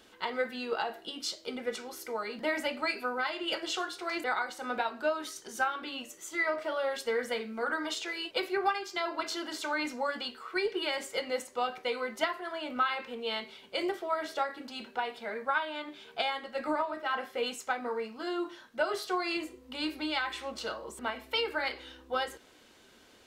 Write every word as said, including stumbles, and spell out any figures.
and review of each individual story. There's a great variety in the short stories. There are some about ghosts, zombies, serial killers. There's a murder mystery. If you're wanting to know which of the stories were the creepiest in this book, they were definitely, in my opinion, In the Forest Dark and Deep by Carrie Ryan and The Girl Without a Face by Marie Lu. Those stories gave me actual chills. My favorite was